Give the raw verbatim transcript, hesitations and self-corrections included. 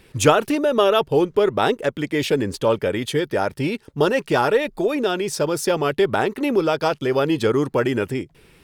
જ્યારથી મેં મારા ફોન પર બેંક એપ્લિકેશન ઇન્સ્ટોલ કરી છે ત્યારથી મને ક્યારેય કોઈ નાની સમસ્યા માટે બેંકની મુલાકાત લેવાની જરૂર પડી નથી.